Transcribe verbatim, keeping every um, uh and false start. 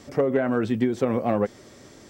Programmers who do it sort of on a